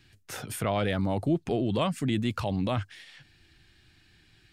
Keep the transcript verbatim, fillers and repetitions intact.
fra Rema og Coop og Oda, fordi de kan det.